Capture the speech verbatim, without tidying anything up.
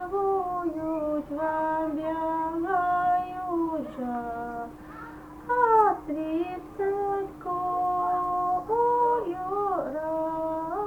无传遍了有着阿里的